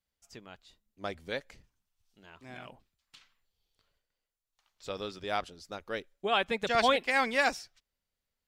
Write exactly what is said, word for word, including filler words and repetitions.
It's too much. Mike Vick? No. No. no. So those are the options. It's not great. Well, I think the Josh point. Josh McCown, yes.